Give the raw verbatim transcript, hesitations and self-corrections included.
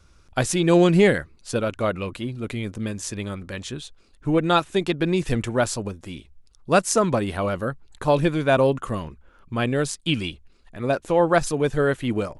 "I see no one here," said Utgard-Loki, looking at the men sitting on the benches, "who would not think it beneath him to wrestle with thee. Let somebody, however, call hither that old crone, my nurse Ili, and let Thor wrestle with her if he will."